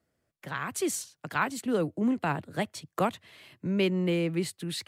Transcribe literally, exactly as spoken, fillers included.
gratis. Og gratis lyder jo umiddelbart rigtig godt. Men øh, hvis du skal